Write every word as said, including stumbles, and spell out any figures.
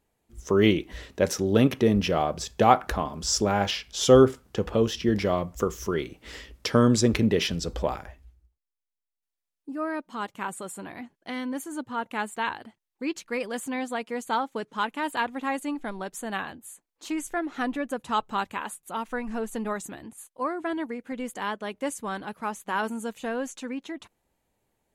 free. That's linkedinjobs.com slash surf to post your job for free. Terms and conditions apply. You're a podcast listener, and this is a podcast ad. Reach great listeners like yourself with podcast advertising from Libsyn Ads. Choose from hundreds of top podcasts offering host endorsements, or run a reproduced ad like this one across thousands of shows to reach your